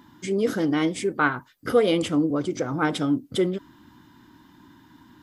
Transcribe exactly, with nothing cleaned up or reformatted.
就是你很难去把科研成果去转化成真正